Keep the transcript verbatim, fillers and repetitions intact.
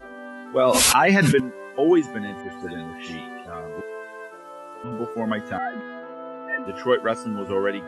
Well, I had been always been interested in the Sheik uh, before my time. Detroit wrestling was already